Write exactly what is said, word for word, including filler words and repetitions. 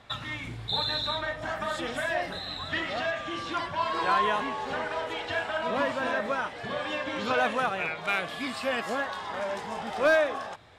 Il n'y a rien. Ouais, il va l'avoir. Il va l'avoir, rien. Ouais. Ouais.